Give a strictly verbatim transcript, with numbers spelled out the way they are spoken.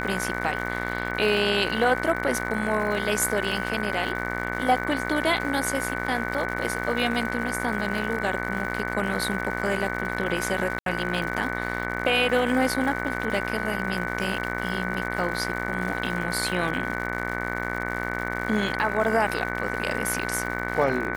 principal. Eh, lo otro, pues como la historia en general. La cultura, no sé si tanto, pues obviamente uno estando en el lugar como que conoce un poco de la cultura y se retroalimenta, pero no es una cultura que realmente eh, me cause como emoción mm, abordarla, podría decirse. ¿Cuál,